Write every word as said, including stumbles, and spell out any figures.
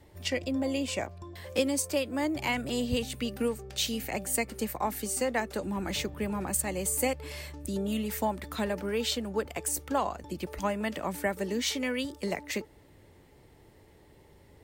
in Malaysia. In a statement, M A H B Group Chief Executive Officer Datuk Muhammad Shukri Muhammad Saleh said the newly formed collaboration would explore the deployment of revolutionary electric